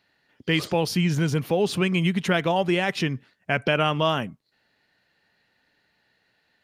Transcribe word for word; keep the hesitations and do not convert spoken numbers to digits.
Baseball season is in full swing, and you can track all the action at BetOnline.